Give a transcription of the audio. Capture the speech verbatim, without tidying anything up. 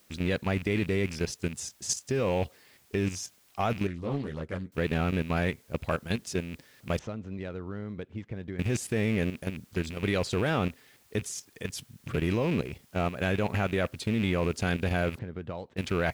and yet my day-to-day existence still is oddly lonely. Like I'm right now, I'm in my apartment and my son's in the other room, but he's kind of doing his thing and, and there's nobody else around. It's it's pretty lonely. Um, and I don't have the opportunity all the time to have kind of adult interaction